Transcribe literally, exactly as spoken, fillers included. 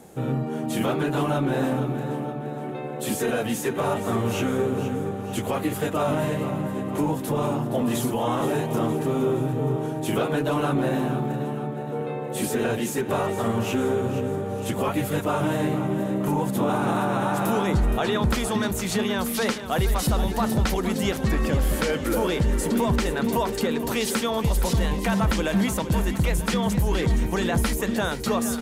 Tu vas me mettre dans la mer. Tu sais la vie c'est pas un jeu. Tu crois qu'il ferait pareil pour toi? On me dit souvent arrête un peu. Tu vas me mettre dans la mer. Tu sais la vie c'est pas un jeu. Tu crois qu'il ferait pareil pour toi? Je pourrais aller en prison même si j'ai rien fait. Aller face à mon patron pour lui dire t'es qu'un faible. Je pourrais supporter n'importe quelle pression. Transporter un cadavre la nuit sans poser de questions. Je pourrais voler la sucette à un gosse.